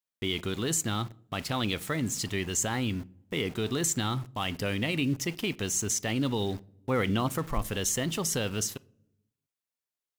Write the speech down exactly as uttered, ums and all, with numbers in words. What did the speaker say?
Be a good listener by telling your friends to do the same. Be a good listener by donating to keep us sustainable. We're a not-for-profit essential service for